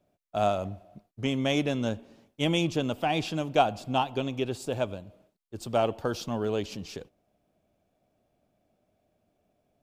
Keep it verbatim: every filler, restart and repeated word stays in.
uh, being made in the image and the fashion of God's not going to get us to heaven. It's about a personal relationship.